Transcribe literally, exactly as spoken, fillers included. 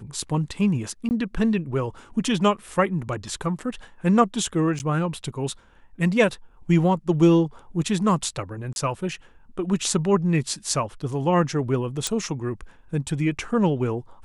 spontaneous, independent will which is not frightened by discomfort and not discouraged by obstacles, and yet we want the will which is not stubborn and selfish, but which subordinates itself to the larger will of the social group and to the eternal will